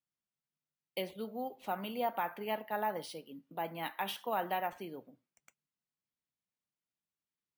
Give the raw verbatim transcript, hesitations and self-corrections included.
Ez dugu familia patriarkala desegin, baina asko aldarazi dugu.